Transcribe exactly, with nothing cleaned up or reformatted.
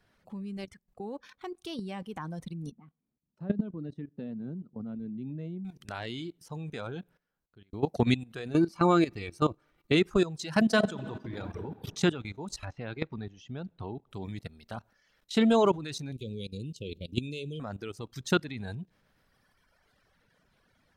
고민을 듣고 함께 이야기 나눠드립니다. 사연을 보내실 때에는 원하는 닉네임, 나이, 성별, 그리고 고민되는 상황에 대해서 에이포 용지 한 장 정도 분량으로 구체적이고 자세하게 보내주시면 더욱 도움이 됩니다. 실명으로 보내시는 경우에는 저희가 닉네임을 만들어서 붙여드리는